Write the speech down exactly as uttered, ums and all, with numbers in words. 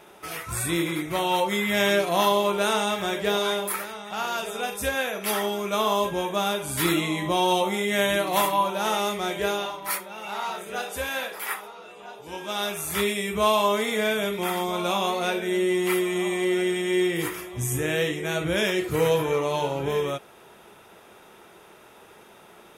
زیبایی عالم اگر حضرت مولا بود، زیبایی عالم اگر حضرت بود، زیبایی مولا علی زینب کبرا بود.